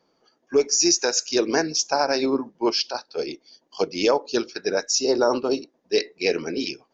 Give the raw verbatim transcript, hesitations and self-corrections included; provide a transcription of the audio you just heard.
Plu ekzistas kiel memstaraj urboŝtatoj hodiaŭ kiel federaciaj landoj de Germanio.